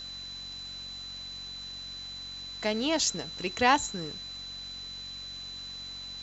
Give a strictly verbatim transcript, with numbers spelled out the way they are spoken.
конечно прекрасную